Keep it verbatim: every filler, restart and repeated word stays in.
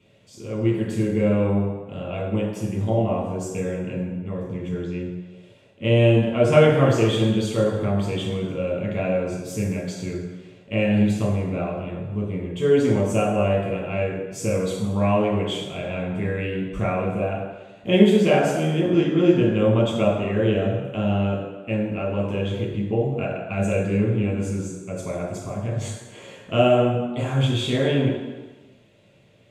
So a week or two ago, uh, I went to the home office there in, in North New Jersey, and I was having a conversation, just struck up a conversation with uh, a guy I was sitting next to, and he was telling me about, you know, living in New Jersey and what's that like, and I said I was from Raleigh, which I, I'm very proud of that. And he was just asking, he really, really didn't know much about the area, uh, and I love to educate people, uh, as I do. You know, this is that's why I have this podcast. Um, and I was just sharing